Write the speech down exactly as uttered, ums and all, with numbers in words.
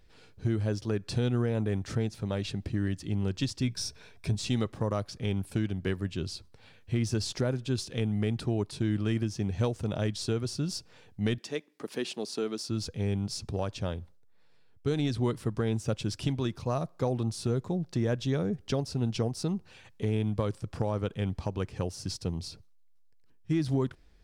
who has led turnaround and transformation periods in logistics, consumer products, and food and beverages. He's a strategist and mentor to leaders in health and age services, medtech, professional services, and supply chain. Bernie has worked for brands such as Kimberly-Clark, Golden Circle, Diageo, Johnson and Johnson, and both the private and public health systems. He has worked